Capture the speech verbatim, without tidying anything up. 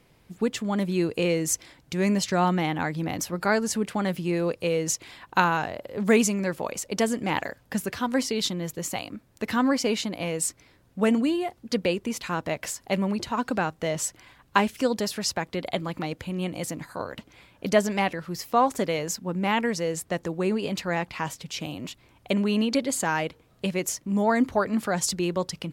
which one of you is doing the straw man arguments, regardless of which one of you is uh, raising their voice. It doesn't matter because the conversation is the same. The conversation is when we debate these topics and when we talk about this, I feel disrespected and like my opinion isn't heard. It doesn't matter whose fault it is. What matters is that the way we interact has to change. And we need to decide if it's more important for us to be able to continue